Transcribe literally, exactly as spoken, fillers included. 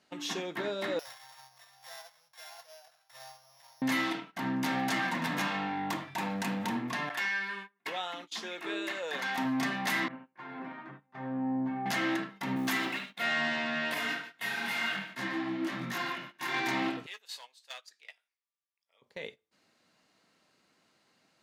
Sugar. Brown sugar. Here the song starts again. Okay.